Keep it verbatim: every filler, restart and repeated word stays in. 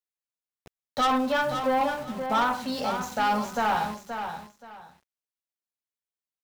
Tom Yum Goong, barfi and salsa.